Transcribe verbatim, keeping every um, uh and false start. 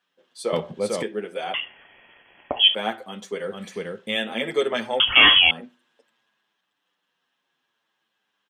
So let's so, get rid of that. Back on Twitter, on Twitter, and I'm going to go to my home line.